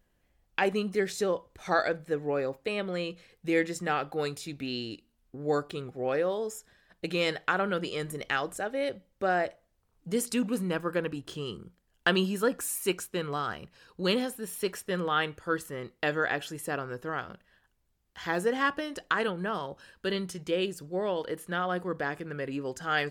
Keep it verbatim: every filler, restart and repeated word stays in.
I think they're still part of the royal family. They're just not going to be working royals. Again, I don't know the ins and outs of it, but this dude was never going to be king. I mean, he's like sixth in line. When has the sixth in line person ever actually sat on the throne? Has it happened? I don't know. But in today's world, it's not like we're back in the medieval times